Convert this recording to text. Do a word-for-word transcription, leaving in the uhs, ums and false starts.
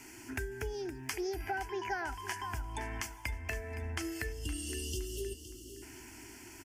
B, B for peacock.